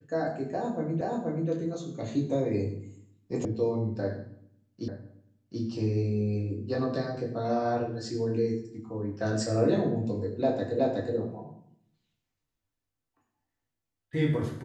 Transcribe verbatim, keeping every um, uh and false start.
ca- que cada familia, cada familia tenga su cajita de, de todo unitario y que ya no tengan que pagar el recibo eléctrico y tal. Se ahorrarían un montón de plata, que lata, creo, ¿no? Sí, por supuesto.